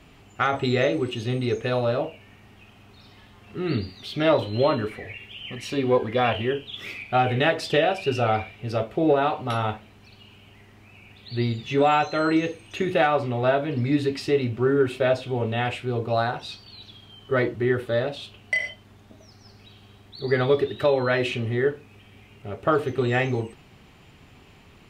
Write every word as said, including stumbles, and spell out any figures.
I P A, which is India Pale Ale. Mmm, smells wonderful. Let's see what we got here. Uh, the next test is I is I pull out my the July thirtieth, two thousand eleven Music City Brewers Festival in Nashville glass. Great beer fest. We're going to look at the coloration here. Uh, perfectly angled